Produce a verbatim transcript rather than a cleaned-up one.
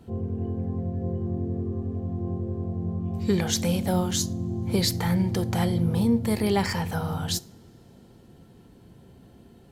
Los dedos están totalmente relajados.